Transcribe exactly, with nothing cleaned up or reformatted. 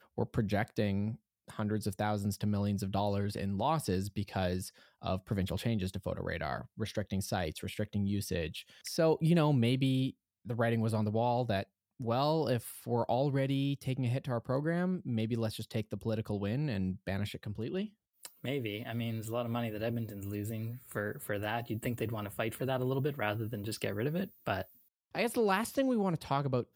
we're projecting hundreds of thousands to millions of dollars in losses because of provincial changes to photo radar, restricting sites, restricting usage. So, you know, maybe the writing was on the wall that, well, if we're already taking a hit to our program, maybe let's just take the political win and banish it completely. Maybe. I mean, there's a lot of money that Edmonton's losing for, for that. You'd think they'd want to fight for that a little bit rather than just get rid of it. But I guess the last thing we want to talk about